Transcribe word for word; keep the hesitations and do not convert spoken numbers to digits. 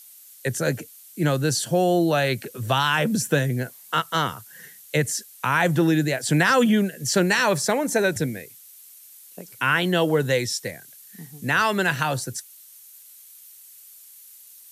It's like, you know, this whole like vibes thing. Uh-uh. It's, I've deleted the app. So now you, so now if someone said that to me, like, I know where they stand. Mm-hmm. Now I'm in a house that's